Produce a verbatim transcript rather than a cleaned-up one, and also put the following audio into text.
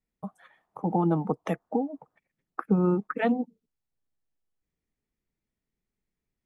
그거는 못 했고 그 그랜